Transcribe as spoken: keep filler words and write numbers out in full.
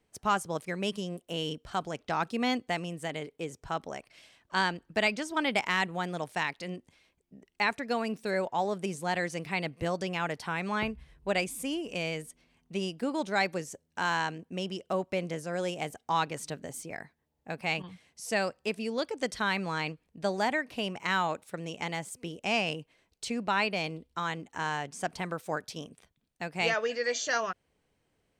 It's possible. If you're making a public document, that means that it is public. Um, but I just wanted to add one little fact. And after going through all of these letters and kind of building out a timeline, what I see is the Google Drive was um, maybe opened as early as August of this year. Okay. Mm. So if you look at the timeline, the letter came out from the N S B A to Biden on uh, September fourteenth. Okay. Yeah, we did a show on